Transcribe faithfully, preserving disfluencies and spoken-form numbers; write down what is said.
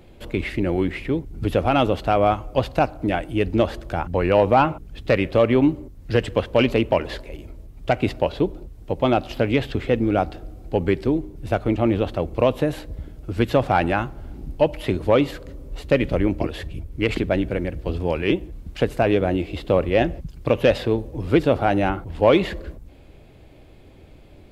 W Świnoujściu wycofana została ostatnia jednostka bojowa z terytorium Rzeczypospolitej Polskiej. W taki sposób po ponad czterdziestu siedmiu lat pobytu zakończony został proces wycofania obcych wojsk z terytorium Polski. Jeśli pani premier pozwoli, przedstawię pani historię procesu wycofania wojsk